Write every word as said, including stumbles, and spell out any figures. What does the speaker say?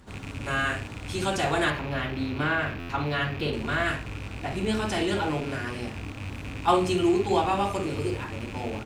นาพี่เข้าใจว่านาทำงานดีมากทำงานเก่งมากแต่พี่ไม่เข้าใจเรื่องอารมณ์นาเลยเอาจริงรู้ตัวป่ะว่าคนอื่นเขาอึดอัดในโปร